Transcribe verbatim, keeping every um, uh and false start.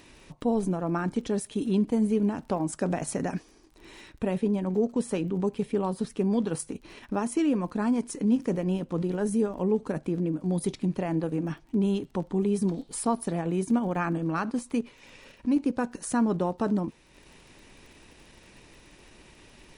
pozno-romantičarski intenzivna tonska beseda. Prefinjenog ukusa i duboke filozofske mudrosti, Vasilij Mokranjac nikada nije podilazio lukrativnim muzičkim trendovima, ni populizmu socrealizma u ranoj mladosti, niti pak samodopadnom